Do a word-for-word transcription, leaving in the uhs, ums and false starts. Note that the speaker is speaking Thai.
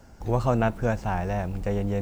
กูว่าเขานัดเพื่อสายแหละมึงใจเย็น